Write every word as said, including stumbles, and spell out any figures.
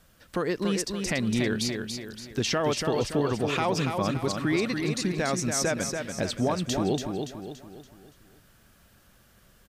For at least ten years, the Charlottesville Affordable Housing Fund was created in two thousand seven as one tool